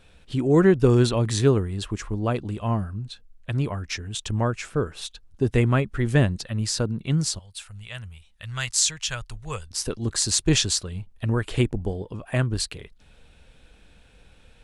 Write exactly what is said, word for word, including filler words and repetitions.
He ordered those auxiliaries which were lightly armed, and the archers, to march first, that they might prevent any sudden insults from the enemy, and might search out the woods that looked suspiciously and were capable of ambuscade.